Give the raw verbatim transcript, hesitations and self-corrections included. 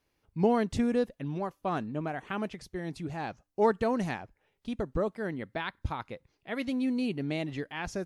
More intuitive and more fun, no matter how much experience you have or don't have. Keep a broker in your back pocket. Everything you need to manage your assets